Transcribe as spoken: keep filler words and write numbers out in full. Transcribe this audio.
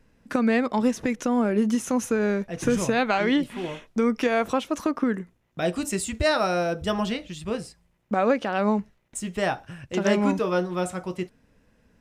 quand même, en respectant euh, les distances euh, ah, sociales. Bah il, oui. Il faut, hein. Donc, euh, franchement, trop cool. Bah écoute, c'est super. Euh, bien mangé, je suppose. Bah ouais, carrément. Super. Et bah écoute, on va, on va se raconter